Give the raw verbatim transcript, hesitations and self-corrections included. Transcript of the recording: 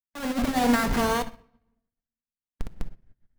วันนี้เป็นอะไรมาคะ